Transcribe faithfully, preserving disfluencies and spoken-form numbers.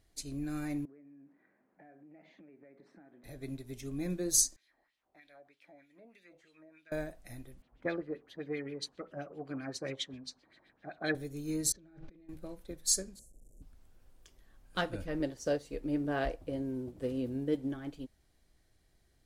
when uh, nationally they decided to have individual members, and I became an individual member and a delegate to various uh, organisations uh, over the years, and I've been involved ever since. I became an associate member in the mid nineteen